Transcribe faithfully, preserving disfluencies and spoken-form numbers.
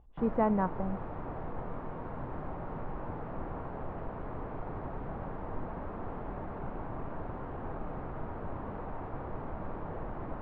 She said nothing.